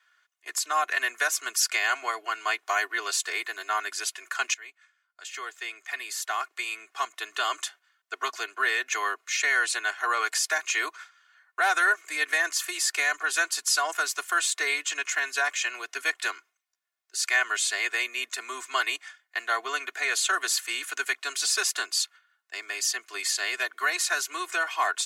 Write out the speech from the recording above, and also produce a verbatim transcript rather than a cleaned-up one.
It's not an investment scam where one might buy real estate in a non-existent country, a sure-thing penny stock being pumped and dumped, the Brooklyn Bridge, or shares in a heroic statue. Rather, the advance fee scam presents itself as the first stage in a transaction with the victim. The scammers say they need to move money and are willing to pay a service fee for the victim's assistance. They may simply say that Grace has moved their hearts